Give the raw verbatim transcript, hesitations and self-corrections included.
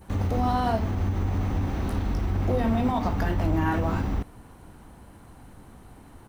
ว่ากูยังไม่เหมาะกับการแต่งงานว่ะ